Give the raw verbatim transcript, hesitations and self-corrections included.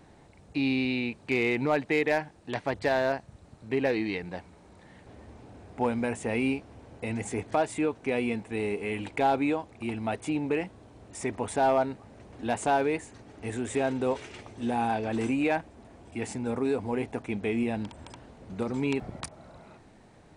y que no altera la fachada de la vivienda. Pueden verse ahí en ese espacio que hay entre el cabio y el machimbre, se posaban las aves ensuciando la galería y haciendo ruidos molestos que impedían dormir.